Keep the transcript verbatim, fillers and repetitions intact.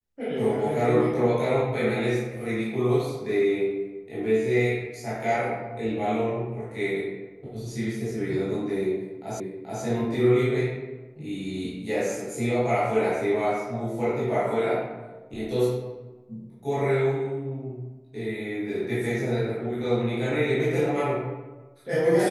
provocaron, provocaron penales ridículos de, en vez de sacar el balón, porque no sé si viste ese video donde hacen un tiro libre y ya es- se iba para afuera, se iba muy fuerte para afuera, y entonces corre un eh, de- defensa de República Dominicana y le mete la mano.